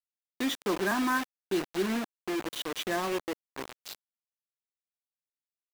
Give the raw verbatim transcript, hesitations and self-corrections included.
Us programma giet dien oer de sosjale wêreld.